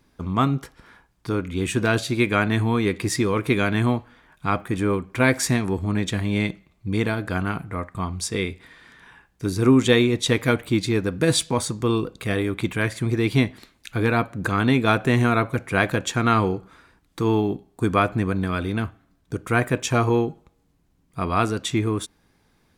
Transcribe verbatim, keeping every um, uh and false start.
Month, तो येशुदास जी के गाने हो या किसी और के गाने हो, आपके जो ट्रैक्स हैं वो होने चाहिए मेरा गाना डॉट कॉम से। तो ज़रूर जाइए, चेकआउट कीजिए the best possible karaoke tracks. क्योंकि देखें, अगर आप गाने गाते हैं और आपका ट्रैक अच्छा ना हो तो कोई बात नहीं बनने वाली ना। तो ट्रैक अच्छा हो, आवाज़ अच्छी हो,